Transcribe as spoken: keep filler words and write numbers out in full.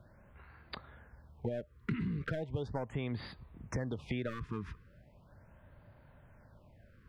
Well, college baseball teams tend to feed off of